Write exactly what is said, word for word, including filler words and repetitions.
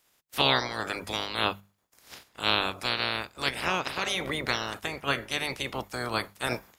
far more than blown up. Uh, but, uh, like, how, how do you rebound? I think, like, getting people through, like, and